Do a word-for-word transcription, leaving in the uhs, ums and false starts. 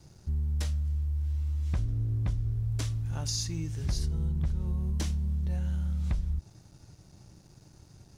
I see the sun go down.